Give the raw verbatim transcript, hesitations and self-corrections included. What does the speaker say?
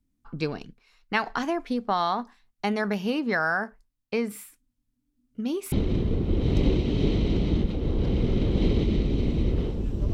doing. Now, other people and their behavior is may